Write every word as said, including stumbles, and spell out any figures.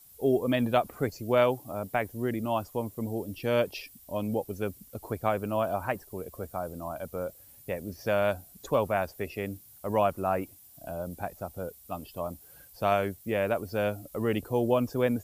autumn ended up pretty well. Uh, bagged a really nice one from Horton Church on what was a, a quick overnight. I hate to call it a quick overnighter, but yeah, it was uh, twelve hours fishing, arrived late, um, packed up at lunchtime. So yeah, that was a, a really cool one to end the